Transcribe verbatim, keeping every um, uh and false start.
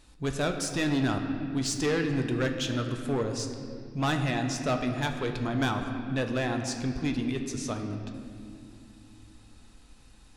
Without standing up, we stared in the direction of the forest, my hand stopping halfway to my mouth, Ned Land's completing its assignment.